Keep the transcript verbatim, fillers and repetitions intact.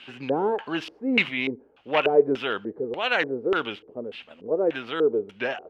is not receiving what I deserve, because what I deserve is punishment. What I deserve is death.